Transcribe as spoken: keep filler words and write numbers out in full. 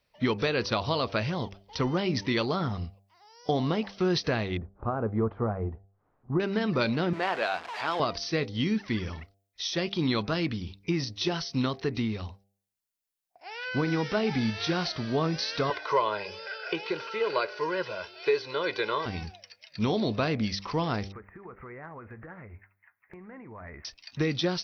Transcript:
You're better to holler for help, to raise the alarm, or make first aid part of your trade. Remember, no matter how upset you feel, shaking your baby is just not the deal. When your baby just won't stop crying, it can feel like forever, there's no denying. Normal babies cry for two or three hours a day. In many ways, they're just